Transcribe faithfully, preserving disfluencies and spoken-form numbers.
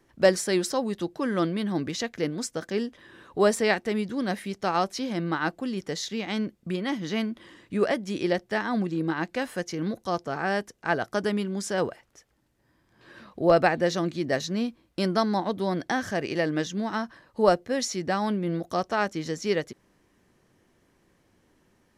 بل سيصوت كل منهم بشكل مستقل، وسيعتمدون في تعاطيهم مع كل تشريع بنهج يؤدي إلى التعامل مع كافة المقاطعات على قدم المساواة. وبعد جانغي داجني انضم عضو آخر إلى المجموعة هو بيرسي داون من مقاطعة جزيرة